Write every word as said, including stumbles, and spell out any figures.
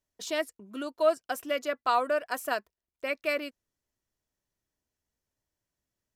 तशेंच ग्लुकोज असले जे पावडर आसात ते कॅरी